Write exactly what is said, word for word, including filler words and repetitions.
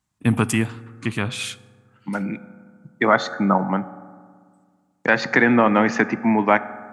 Empatia, o que é que achas? Mano, eu acho que não, mano. Eu acho que querendo ou não, isso é tipo mudar